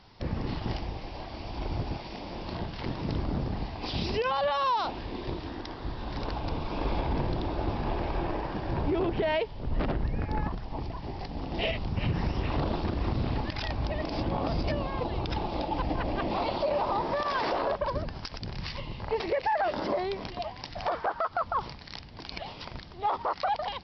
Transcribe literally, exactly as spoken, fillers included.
Shut up! You okay? Did you get that on tape? No!